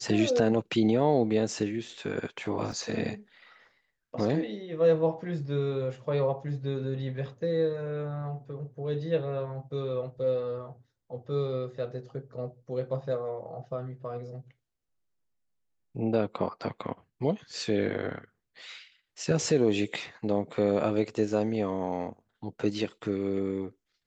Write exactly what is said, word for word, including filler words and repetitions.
C'est juste une Euh, opinion ou bien c'est juste, euh, tu vois, parce c'est... que parce Ouais, qu'il va y avoir plus de, je crois, il y aura plus de, de liberté. Euh, on peut, on pourrait dire, euh, on peut, on peut, on peut faire des trucs qu'on pourrait pas faire en en famille, par exemple. d'accord, d'accord. Ouais, c'est euh, c'est assez logique. Donc, euh, avec des amis, on, on peut dire que